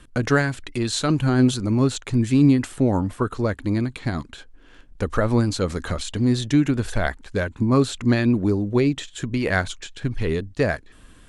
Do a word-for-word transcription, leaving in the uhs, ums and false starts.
A draft is sometimes the most convenient form for collecting an account. The prevalence of the custom is due to the fact that most men will wait to be asked to pay a debt.